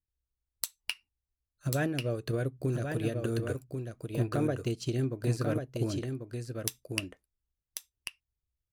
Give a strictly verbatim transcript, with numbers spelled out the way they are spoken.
Abaana bawe tibarikukunda kurya doodo kwonka mbateekiire emboga ezi barikukunda.